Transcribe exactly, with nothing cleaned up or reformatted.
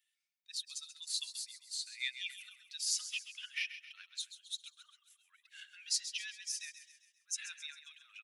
This was a little saucy, you'll say, and he flew into such a passion that I was forced to run for it, and Missus Jervis said it was happy I got out of